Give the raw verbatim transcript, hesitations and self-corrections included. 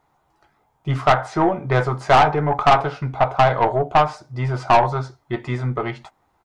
Die Fraktion der Sozialdemokratischen Partei Europas dieses Hauses wird diesem Bericht